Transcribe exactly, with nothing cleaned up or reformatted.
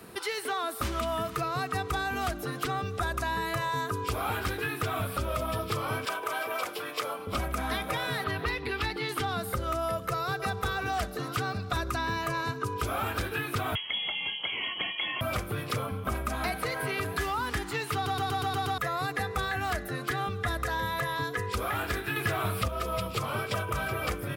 Jesus, oh God, the parrot to jump patala. Jesus, oh God, the parrot to jump patala. I can't make you Jesus, oh God, the parrot to jump patala. Jesus, to jump patala. I did it to Jesus, God, the parrot to jump patala. Jesus, oh God, the parrot to